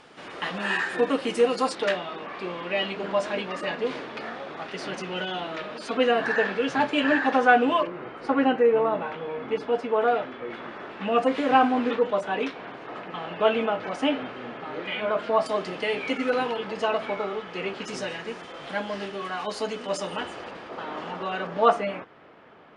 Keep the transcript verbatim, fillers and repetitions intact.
हामी फोटो खिचेर जस्ट त्यो र्यालीको पछाडि बसेका थियौँ। त्यसपछिबाट सबैजना त्यता भित्र साथीहरू पनि कता जानु हो सबैजना त्यति बेला भाग्नु हो। त्यसपछिबाट म चाहिँ त्यही राम मन्दिरको पछाडि गल्लीमा पसेँ। त्यहाँ एउटा पसल थियो, त्यहाँ त्यति बेला मैले दुई चारवटा फोटोहरू धेरै खिचिसकेको थिएँ। राम मन्दिरको एउटा औषधि पसलमा म गएर बसेँ।